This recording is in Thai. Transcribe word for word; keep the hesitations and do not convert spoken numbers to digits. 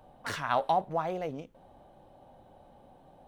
ขาวออฟไวท์อะไรอย่างนี้